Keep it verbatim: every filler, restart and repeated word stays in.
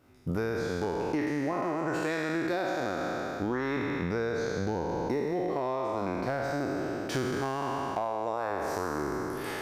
this book. If you want to understand the New Testament, read this book. It will cause the New Testament to come